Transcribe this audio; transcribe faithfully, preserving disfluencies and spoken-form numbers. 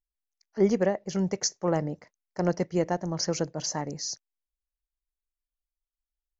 El llibre és un text polèmic, que no té pietat amb els seus adversaris.